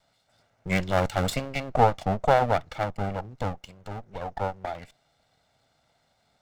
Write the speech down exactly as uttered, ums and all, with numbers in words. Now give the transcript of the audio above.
原來頭先經過土瓜灣靠背壟道見到有個賣